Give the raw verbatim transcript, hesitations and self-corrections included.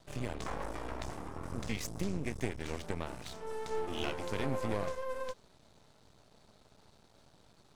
Ciano. Distínguete de los demás. La diferencia